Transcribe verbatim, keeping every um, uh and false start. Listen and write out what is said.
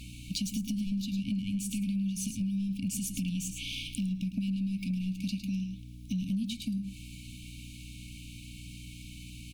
Často to dělám třeba i na Instagramu, že se omlouvám v Insta Stories a pak mi jedna moje kamarádka řekla, ale Aničko,